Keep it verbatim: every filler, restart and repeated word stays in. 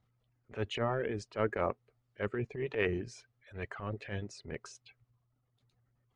The jar is dug up every three days and the contents mixed.